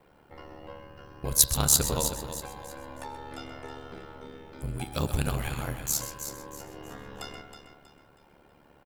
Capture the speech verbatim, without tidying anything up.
What's possible when we open our hearts?